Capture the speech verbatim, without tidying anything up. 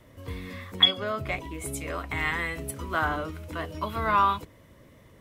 I will get used to and love, but overall